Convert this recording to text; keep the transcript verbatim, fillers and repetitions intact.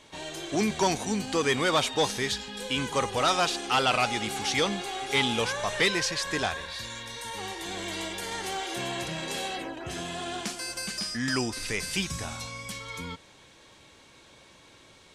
Un conjunto de nuevas voces incorporadas a la radiodifusión en los papeles estelares. Lucecita.